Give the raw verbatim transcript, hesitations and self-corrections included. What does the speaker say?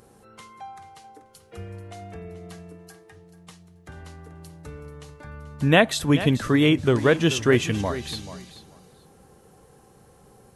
Next, we Next, can create the registration, registration marks. marks.